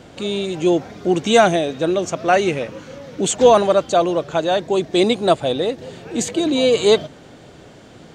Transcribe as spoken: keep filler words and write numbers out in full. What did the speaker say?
की जो पूर्तियां हैं, जनरल सप्लाई है, उसको अनवरत चालू रखा जाए, कोई पैनिक न फैले। इसके लिए एक